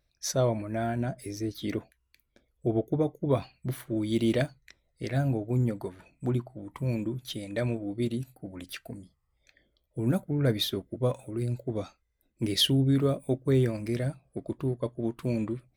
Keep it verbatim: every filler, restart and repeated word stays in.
ssaawa munaana ez'ekiro. Obukubakuba bufuuyirira era ng'obunnyogovu buli ku butundu kyenda mu bubiri ku buli kikumi. Olunaku lulabise okuba olw'enkuba ng'esuubirwa okweyongera okutuuka ku butundu